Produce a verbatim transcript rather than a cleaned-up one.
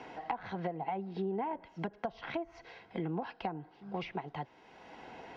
أخذ العينات بالتشخيص المحكم. واش معناتها؟